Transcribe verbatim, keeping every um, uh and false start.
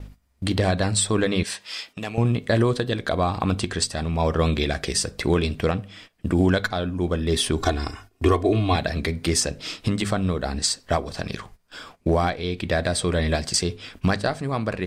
Gidaadaan Soolaniif namoonni dhaloota jalqabaa amantii kiristaanummaa warra wangeelaa keessatti waliin turan duula qaalluu balleessuu kana dura bu'ummaadhaan gaggeessan injifannoodhaanis raawwataniiru. Waa'ee gidaadaa Soolan ilaalchisee macaafni waan barreeffame